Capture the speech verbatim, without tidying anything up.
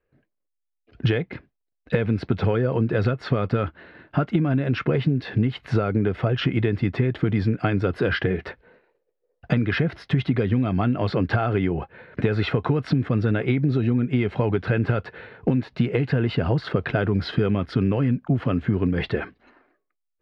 Jack, Evans Betreuer und Ersatzvater, hat ihm eine entsprechend nichtssagende falsche Identität für diesen Einsatz erstellt. Ein geschäftstüchtiger junger Mann aus Ontario, der sich vor kurzem von seiner ebenso jungen Ehefrau getrennt hat und die elterliche Hausverkleidungsfirma zu neuen Ufern führen möchte.